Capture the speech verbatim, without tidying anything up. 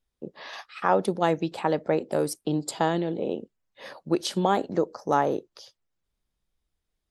How do I recalibrate those internally? Which might look like